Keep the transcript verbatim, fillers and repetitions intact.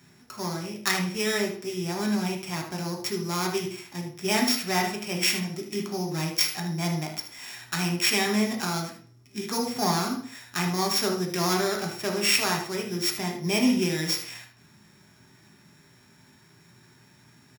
Cory, I'm here at the Illinois Capitol to lobby against ratification of the Equal Rights Amendment. I am chairman of Eagle Forum. I'm also the daughter of Phyllis Schlafly, who spent many years